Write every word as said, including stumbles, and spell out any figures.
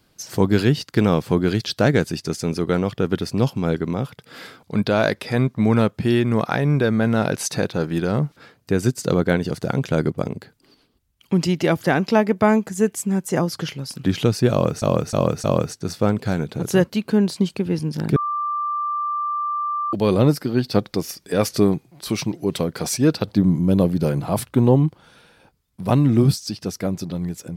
Vor Gericht, genau, vor Gericht steigert sich das dann sogar noch, da wird es nochmal gemacht. Und da erkennt Mona P. nur einen der Männer als Täter wieder, der sitzt aber gar nicht auf der Anklagebank. Und die, die auf der Anklagebank sitzen, hat sie ausgeschlossen? Die schloss sie aus, aus, aus, aus. Das waren keine Täter. Also die können es nicht gewesen sein. Ge- Oberlandesgericht hat das erste Zwischenurteil kassiert, hat die Männer wieder in Haft genommen. Wann löst sich das Ganze dann jetzt endlich?